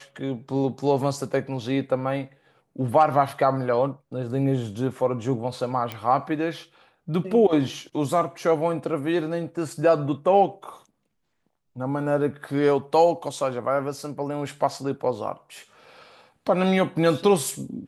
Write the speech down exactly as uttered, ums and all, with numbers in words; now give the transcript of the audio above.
que pelo, pelo avanço da tecnologia também o V A R vai ficar melhor, as linhas de fora de jogo vão ser mais rápidas. Sim. Depois, os árbitros já vão intervir na intensidade do toque, na maneira que eu toco, ou seja, vai haver sempre ali um espaço ali para os árbitros. Pá, na minha opinião, trouxe,